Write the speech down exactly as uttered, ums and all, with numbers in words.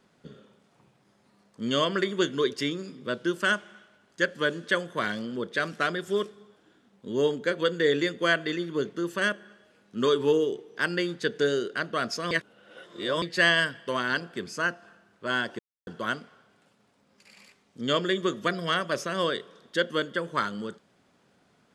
Nhóm lĩnh vực nội chính và tư pháp chất vấn trong khoảng một trăm tám mươi phút, gồm các vấn đề liên quan đến lĩnh vực tư pháp, nội vụ, an ninh trật tự, an toàn xã hội, thanh tra, tòa án, kiểm sát và kiểm toán. Nhóm lĩnh vực văn hóa và xã hội chất vấn trong khoảng một